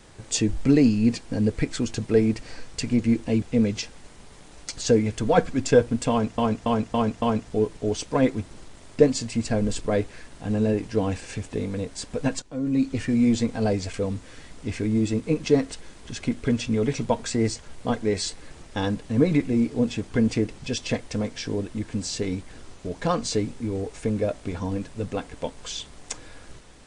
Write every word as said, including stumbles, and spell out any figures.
to bleed and the pixels to bleed to give you a image. So you have to wipe it with turpentine, iron, iron, iron, iron, or, or spray it with density toner spray and then let it dry for fifteen minutes. But that's only if you're using a laser film. If you're using inkjet, just keep printing your little boxes like this, and immediately once you've printed, just check to make sure that you can see or can't see your finger behind the black box.